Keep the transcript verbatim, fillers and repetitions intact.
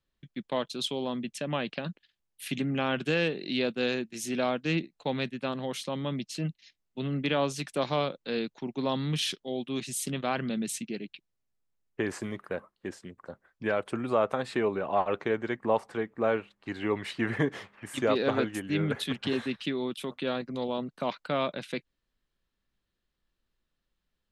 bir parçası olan bir temayken filmlerde ya da dizilerde komediden hoşlanmam için bunun birazcık daha e, kurgulanmış olduğu hissini vermemesi gerekiyor. Kesinlikle, kesinlikle. Diğer türlü zaten şey oluyor. Arkaya direkt laugh track'ler giriyormuş gibi Gibi, hissiyatlar evet, değil mi? geliyor. Türkiye'deki o çok yaygın olan kahkaha efekt